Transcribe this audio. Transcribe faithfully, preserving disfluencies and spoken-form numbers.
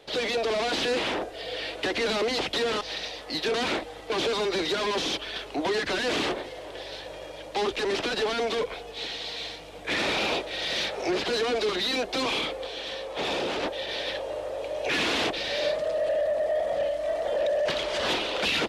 Estoy viendo la base que queda a mi izquierda y yo no sé dónde diablos voy a caer porque me está llevando me está llevando el viento.